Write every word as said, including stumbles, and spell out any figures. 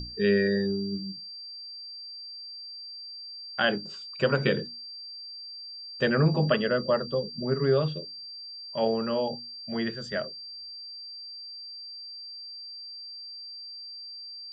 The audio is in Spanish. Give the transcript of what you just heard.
Eh, a ver, ¿qué prefieres? ¿Tener un compañero de cuarto muy ruidoso o uno muy desaseado?